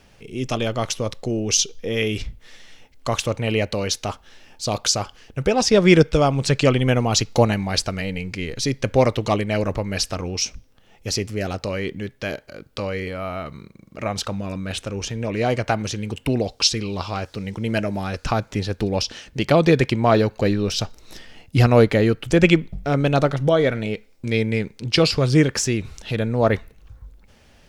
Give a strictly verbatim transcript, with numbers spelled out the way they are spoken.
Italia kaksituhattakuusi, ei, kaksituhattaneljätoista Saksa. No pelasi ihan viihdyttävää, mutta sekin oli nimenomaan sit konemaista meininkiä. Sitten Portugalin Euroopan mestaruus ja sitten vielä toi, nyt toi äh, Ranskan maailmanmestaruus, niin ne oli aika tämmöisillä niin tuloksilla haettu niin nimenomaan, että haettiin se tulos, mikä on tietenkin maajoukkueen jutussa ihan oikea juttu. Tietenkin äh, mennään takaisin Bayerniin, niin, niin Joshua Zirkzee, heidän nuori